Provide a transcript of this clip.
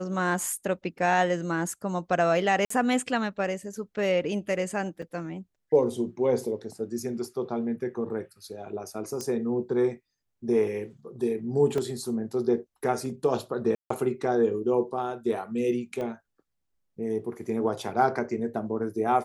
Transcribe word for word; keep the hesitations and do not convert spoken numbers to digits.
más tropicales, más como para bailar. Esa mezcla me parece súper interesante también. Por supuesto, lo que estás diciendo es totalmente correcto. O sea, la salsa se nutre de, de muchos instrumentos de casi todas, de África, de Europa, de América, eh, porque tiene guacharaca, tiene tambores de África,